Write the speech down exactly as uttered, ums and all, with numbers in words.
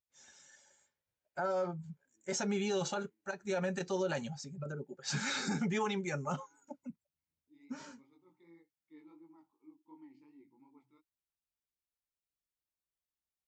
Uh, esa es mi vida usual prácticamente todo el año, así que no te preocupes. Vivo en invierno. ¿Y vosotros qué, qué es lo que más coméis allí? ¿Cómo vuestra